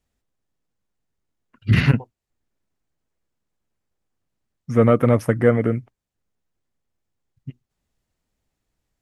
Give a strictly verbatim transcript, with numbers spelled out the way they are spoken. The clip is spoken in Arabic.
زنقت نفسك جامد انت.